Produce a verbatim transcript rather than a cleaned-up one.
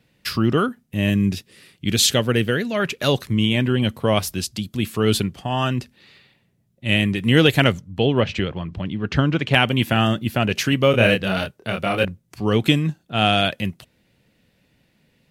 intruder, and you discovered a very large elk meandering across this deeply frozen pond, and it nearly kind of bull rushed you at one point. You returned to the cabin. You found you found a tree bow that had, uh, about had broken uh, and